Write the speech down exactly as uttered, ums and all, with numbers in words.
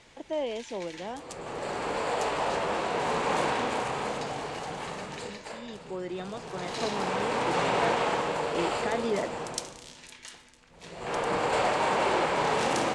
Aparte de eso, ¿verdad? Sí, sí, podríamos poner como unas eh, cálidas.